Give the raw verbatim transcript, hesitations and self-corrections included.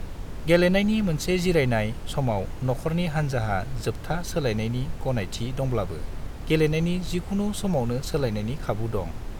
गेलेनायनि मोनसे जिरायनाय समाव नखरनि हानजाहा जोबथा सोलायनायनि गनायथि दंब्लाबो, गेलेनायनि जिखुनु समावनो सोलायनायनि खाबु दं।